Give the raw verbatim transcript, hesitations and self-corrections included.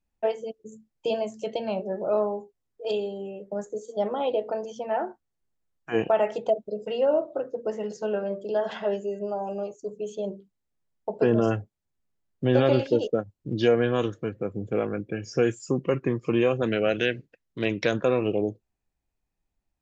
A veces tienes que tener, o, eh, ¿cómo es que se llama? Aire acondicionado Sí. para quitarte el frío, porque pues el solo ventilador a veces no, no es suficiente. O pues Sí, no sé. no, ¿Tú misma qué elegirías? respuesta. Yo misma respuesta, sinceramente. Soy súper team frío, o sea, me vale, me encantan los regalos.